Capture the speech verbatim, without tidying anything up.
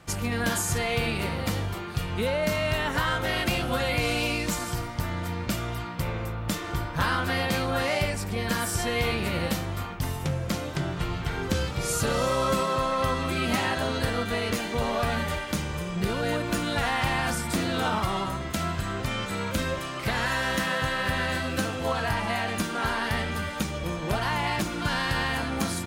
Can I say it? Yeah, how many ways? How many ways can I say it? So we had a little baby boy, knew it would last too long. Kind of what I had in mind, what I had in mind was